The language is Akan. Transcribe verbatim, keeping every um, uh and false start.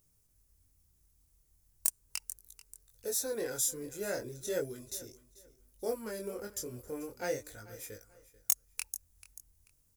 Esiane asomdwoe a ne gyaa wɔ nti, wɔn man no atu mpɔn ayɛ krabɛhwɛ.